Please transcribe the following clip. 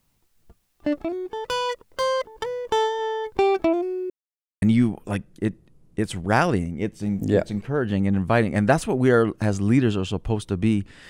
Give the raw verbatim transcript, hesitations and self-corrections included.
And you like it, it's rallying, it's, in, yeah. it's encouraging and inviting. And that's what we are as leaders are supposed to be